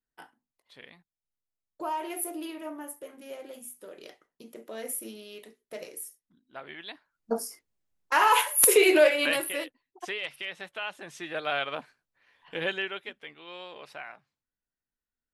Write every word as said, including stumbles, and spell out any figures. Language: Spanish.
Ah, Sí. ¿cuál es el libro más vendido de la historia? Y te puedo decir tres. ¿La Biblia? Dos. Ah, sí, lo ¿Ves adivinaste. que? Sí, es que esa estaba sencilla, la verdad. Es el libro que tengo, o sea,